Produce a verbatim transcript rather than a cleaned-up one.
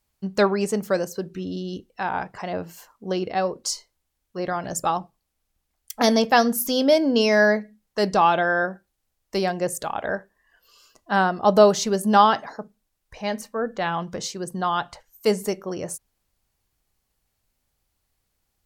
The reason for this would be uh, kind of laid out later on as well. And they found semen near the daughter, the youngest daughter. Um, although she was not, her pants were down, but she was not physically asleep.